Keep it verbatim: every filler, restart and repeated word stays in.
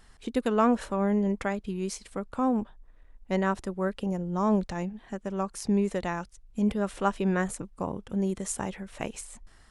She took a long thorn and tried to use it for a comb, and after working a long time had the lock smoothed out into a fluffy mass of gold on either side her face.